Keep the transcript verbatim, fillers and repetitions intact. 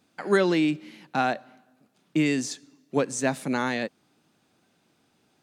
That really uh, is what Zephaniah